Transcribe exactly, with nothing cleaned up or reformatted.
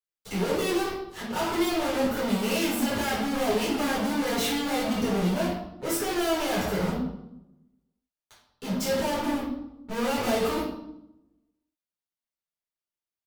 Philomena, अपने मुल्क में ज़काती वाली बहादुर लक्ष्मीबाई की तुलना उसका नाम याद करो। इज्जत आपको, मोड़ा भाई को